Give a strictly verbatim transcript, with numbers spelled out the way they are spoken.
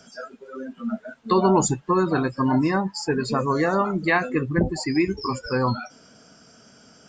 Todos los sectores de la economía se desarrollaron ya que el frente civil prosperó.